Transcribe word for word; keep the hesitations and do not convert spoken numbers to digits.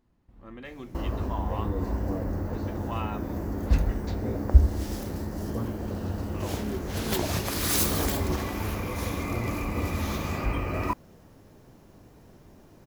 มันไม่ได้หงุดหงิดนะหมอมันเป็นความ